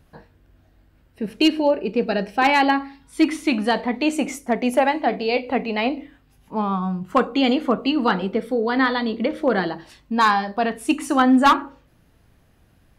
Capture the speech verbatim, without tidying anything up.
fifty four, इथे परत फाय आला, सिक्स सिक्स जा thirty six, thirty seven, thirty eight, thirty nine, forty आणि फोर्टी वन, इथे फो वन आला आणि इकडे फोर आला ना, परत सिक्स वन जा